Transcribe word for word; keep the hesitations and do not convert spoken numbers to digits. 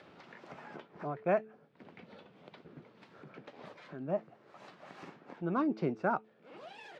like that, and that, and the main tent's up.